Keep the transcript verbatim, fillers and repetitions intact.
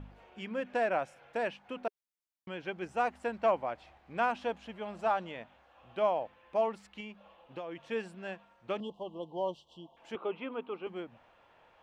I my teraz też tutaj, żeby zaakcentować nasze przywiązanie do Polski, do ojczyzny, do niepodległości. Przychodzimy tu, żeby